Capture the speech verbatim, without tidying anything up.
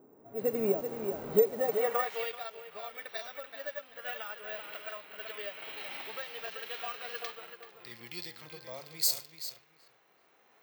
ਕਿਸੇ ਦੀ ਵੀ ਆ ਜੇ ਕਿਸੇ ਐਕਸੀਡੈਂਟ ਹੋਇਆ ਕੋਈ ਗਵਰਨਮੈਂਟ ਪੈਸਾ ਭਰਦੀ ਹੈ ਤੇ ਮੁੰਡੇ ਦਾ ਇਲਾਜ ਹੋਇਆ ਟੱਕਰ ਹਸਪਤਾਲ ਚ ਪਿਆ ਉਹ ਇੰਨੇ ਪੈਸੇ ਲੱਗੇ ਕੌਣ ਪੈਸੇ ਦਊਗਾ ਤੇ ਵੀਡੀਓ ਦੇਖਣ ਤੋਂ ਬਾਅਦ ਵੀ